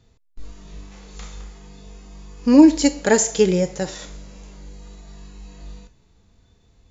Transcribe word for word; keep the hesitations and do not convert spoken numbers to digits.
мультик про скелетов